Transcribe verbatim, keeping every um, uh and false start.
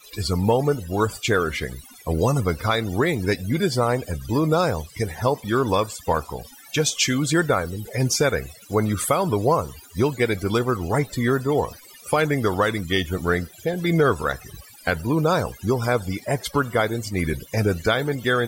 is a moment worth cherishing. A one-of-a-kind ring that you design at Blue Nile can help your love sparkle. Just choose your diamond and setting. When you found the one, you'll get it delivered right to your door. Finding the right engagement ring can be nerve-wracking. At Blue Nile, you'll have the expert guidance needed and a diamond guarantee